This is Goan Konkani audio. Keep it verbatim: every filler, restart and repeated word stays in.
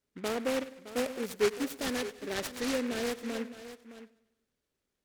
बाबर हे उझबेकिस्तानात राष्ट्रीय नायक मानतात.